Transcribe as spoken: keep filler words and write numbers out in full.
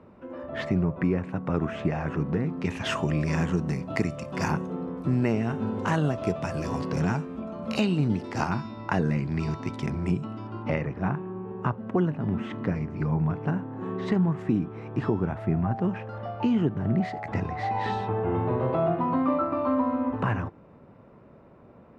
στην οποία θα παρουσιάζονται και θα σχολιάζονται κριτικά νέα αλλά και παλαιότερα, ελληνικά αλλά ενίοτε και μη, έργα από όλα τα μουσικά ιδιώματα σε μορφή ηχογραφήματος ή ζωντανής εκτέλεσης. Παραγωγή